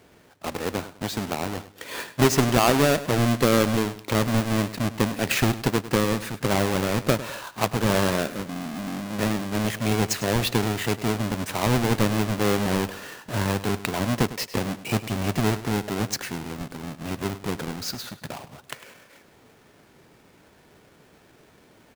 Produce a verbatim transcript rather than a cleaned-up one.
Aber wir sind Laien. Wir sind Laien und äh, ich glaube, wir müssen mit dem erschütterten Vertrauen leben. Aber äh, wenn, wenn ich mir jetzt vorstelle, ich hätte irgendeinen Fall, der dann irgendwo mal äh, dort landet, dann hätte ich nicht wirklich ein gutes Gefühl und, und nicht wirklich ein grosses Vertrauen.